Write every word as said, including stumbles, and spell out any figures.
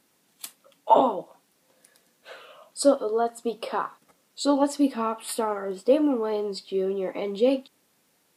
Oh! So, Let's Be Cop. So, Let's Be Cop stars Damon Wayans Junior and Jake